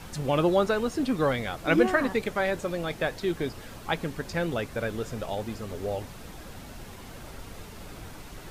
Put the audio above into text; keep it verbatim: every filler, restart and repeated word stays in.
It's one of the ones I listened to growing up. And I've been yeah. trying to think if I had something like that too, because I can pretend like that I listened to all these on the wall